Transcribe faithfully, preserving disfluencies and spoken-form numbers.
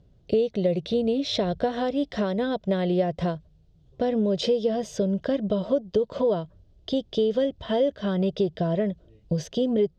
एक लड़की ने शाकाहारी खाना अपना लिया था, पर मुझे यह सुनकर बहुत दुख हुआ कि केवल फल खाने के कारण उसकी मृत्यु